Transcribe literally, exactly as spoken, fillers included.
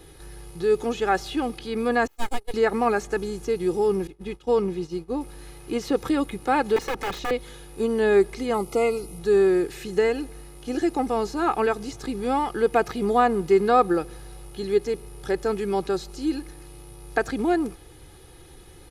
de conjuration qui menaçait régulièrement la stabilité du, Rhône, du trône wisigoth, il se préoccupa de s'attacher une clientèle de fidèles qu'il récompensa en leur distribuant le patrimoine des nobles qui lui étaient prétendument hostiles, patrimoine